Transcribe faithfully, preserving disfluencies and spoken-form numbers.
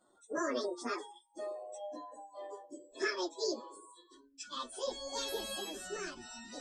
Morning Club. Comic Beavers. That's it. That is so smart.